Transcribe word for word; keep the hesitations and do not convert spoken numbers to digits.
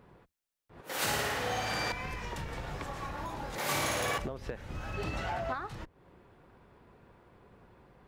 నమస్తే.